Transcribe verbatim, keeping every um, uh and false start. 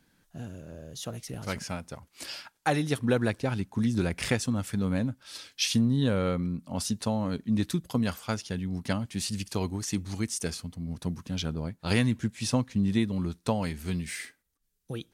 euh, sur l'accélération. Sur l'accélérateur. Allez lire Blablacar, les coulisses de la création d'un phénomène. Je finis euh, en citant une des toutes premières phrases qu'il y a du bouquin. Tu cites Victor Hugo, c'est bourré de citations, ton, ton bouquin, j'ai adoré. Rien n'est plus puissant qu'une idée dont le temps est venu. Oui.